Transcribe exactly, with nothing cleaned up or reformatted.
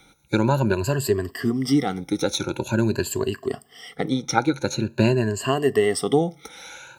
이 로마가 명사로 쓰이면 금지라는 뜻 자체로도 활용이 될 수가 있고요. 그러니까 이 자격 자체를 베네는 사안에 대해서도